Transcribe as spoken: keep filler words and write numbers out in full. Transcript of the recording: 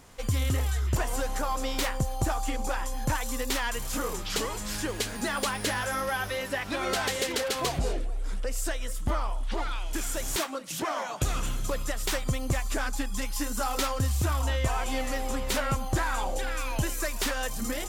Better call me out, talking about how you deny the truth. Shoot, now I gotta rob it, Zachariah Hill. They say it's wrong to say someone's wrong, but that statement got contradictions all on its own. They arguments we turn down. This ain't judgment,